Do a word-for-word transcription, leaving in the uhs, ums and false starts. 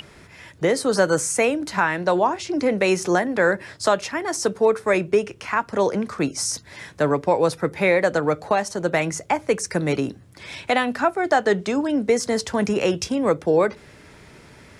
This was at the same time the Washington-based lender saw China's support for a big capital increase. The report was prepared at the request of the bank's ethics committee. It uncovered that the Doing Business twenty eighteen report